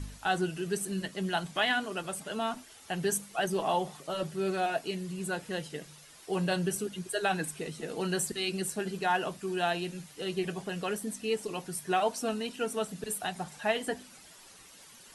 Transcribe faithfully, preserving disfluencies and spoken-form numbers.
also du bist in, im Land Bayern oder was auch immer, dann bist du also auch äh, Bürger in dieser Kirche. Und dann bist du in dieser Landeskirche. Und deswegen ist völlig egal, ob du da jeden, jede Woche in den Gottesdienst gehst oder ob du es glaubst oder nicht oder sowas. Du bist einfach Teil dieser